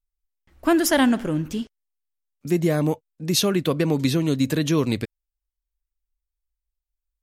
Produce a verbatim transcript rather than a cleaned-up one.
Quando saranno pronti? Vediamo. Di solito abbiamo bisogno di tre giorni per...